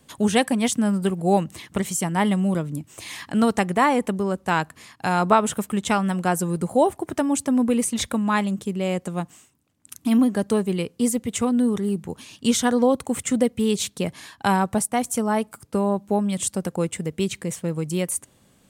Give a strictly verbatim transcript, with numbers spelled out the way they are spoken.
уже, конечно, на другом профессиональном уровне. Но тогда это было так. Бабушка включала нам газовую духовку, потому что мы были слишком маленькие для этого. И мы готовили и запеченную рыбу, и шарлотку в чудо-печке. Поставьте лайк, кто помнит, что такое чудо-печка из своего детства.